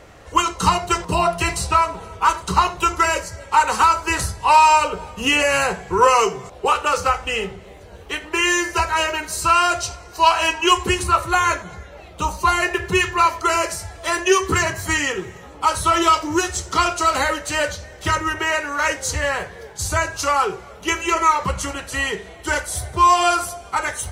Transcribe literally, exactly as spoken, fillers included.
will come to Port Kingston and come to Greggs and have this all year round. What does that mean? It means that I am in search for a new piece of land to find the people of Greggs a new playing field. And so your rich cultural heritage can remain right here, central, give you an opportunity to expose and expose